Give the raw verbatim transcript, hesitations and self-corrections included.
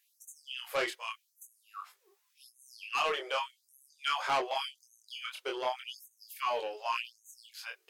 Facebook. I don't even know know how long it's been long enough to cause a lot of things that